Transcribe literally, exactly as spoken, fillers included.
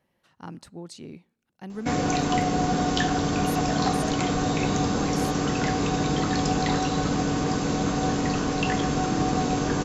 um, towards you. And remember that.